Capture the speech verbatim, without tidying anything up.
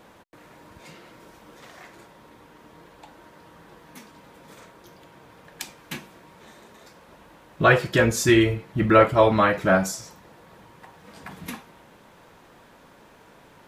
Like you can see, he blocked all my classes.